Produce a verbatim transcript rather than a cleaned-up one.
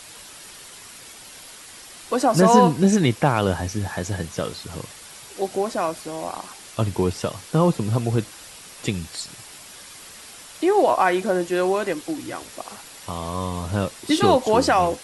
我小时候那是那是你大了还是还是很小的时候？我国小的时候啊。哦，你国小，那为什么他们会禁止？因为我阿姨可能觉得我有点不一样吧。哦，还有其实我国小